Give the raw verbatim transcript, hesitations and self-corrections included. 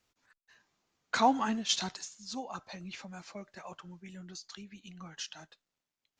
Kaum eine Stadt ist so abhängig vom Erfolg der Automobilindustrie wie Ingolstadt.